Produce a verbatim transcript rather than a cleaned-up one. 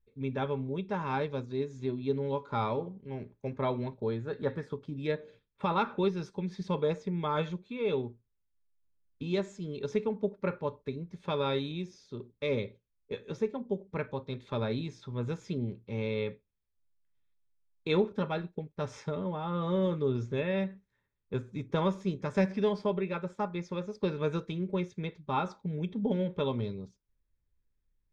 Me dava muita raiva, às vezes eu ia num local num- comprar alguma coisa e a pessoa queria falar coisas como se soubesse mais do que eu. E assim, eu sei que é um pouco prepotente falar isso. É, eu, eu sei que é um pouco prepotente falar isso, mas assim, é, eu trabalho em computação há anos, né? Eu- então, assim, tá certo que não sou obrigado a saber sobre essas coisas, mas eu tenho um conhecimento básico muito bom, pelo menos.